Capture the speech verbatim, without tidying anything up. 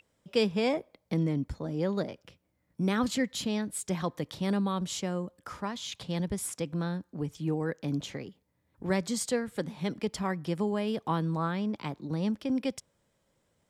a hit and then play a lick. Now's your chance to help the Canna Mom Show crush cannabis stigma with your entry. Register for the Hemp Guitar giveaway online at Lambkin Guitar.